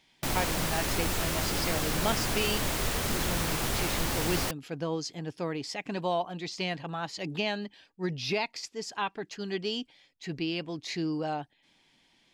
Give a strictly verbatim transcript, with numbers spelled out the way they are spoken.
part of the United States I necessarily must be. This is when we petition for wisdom for those in authority. Second of all, understand Hamas again rejects this opportunity to be able to uh,